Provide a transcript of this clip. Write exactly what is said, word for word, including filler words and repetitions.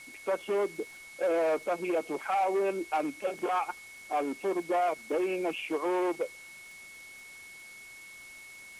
تقصد فهي تحاول أن تزرع الفرقة بين الشعوب